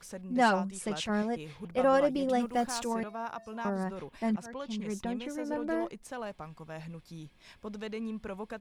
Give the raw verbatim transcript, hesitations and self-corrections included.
No, said Charlotte. It ought to be like that story. And Park Kindred, don't you remember?